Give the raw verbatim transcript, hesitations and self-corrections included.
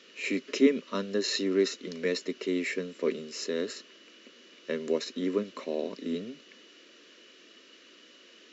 she came under serious investigation for incest and was even called in